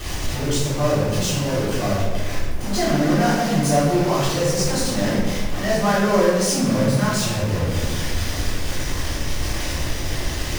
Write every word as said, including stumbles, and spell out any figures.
Mister Parliament, Mister Moore replied, Gentlemen, that means I will be watched as is customary, and as my lord and the Seymour is master of it.